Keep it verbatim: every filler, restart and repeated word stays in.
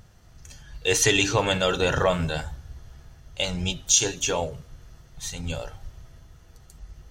Es el hijo menor de Rhonda en Mitchell Young, Sr.